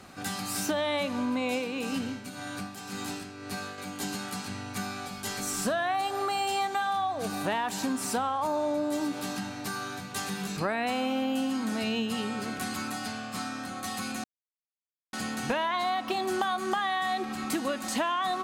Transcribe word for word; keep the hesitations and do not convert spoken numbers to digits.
Sing me, sing me an old-fashioned song. Bring me back in my mind to a time